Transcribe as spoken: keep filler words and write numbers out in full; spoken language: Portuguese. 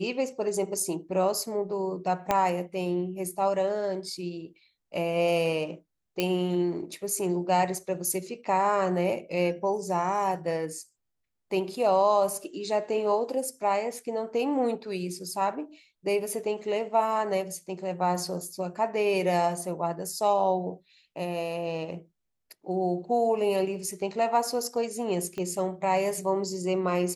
por exemplo, assim, próximo do, da praia tem restaurante, é, tem, tipo assim, lugares para você ficar, né? É, pousadas, tem quiosque, e já tem outras praias que não tem muito isso, sabe? Daí você tem que levar, né? Você tem que levar a sua, sua cadeira, seu guarda-sol, é, o cooling ali, você tem que levar suas coisinhas, que são praias, vamos dizer, mais